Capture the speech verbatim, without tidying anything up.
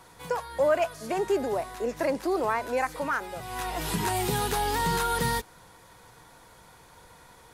ore ventidue, il trentuno, eh, mi raccomando.